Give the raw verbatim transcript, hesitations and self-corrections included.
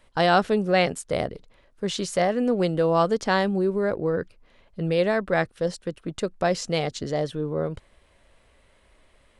I often glanced at it, for she sat in the window all the time we were at work, and made our breakfast, which we took by snatches as we were employed.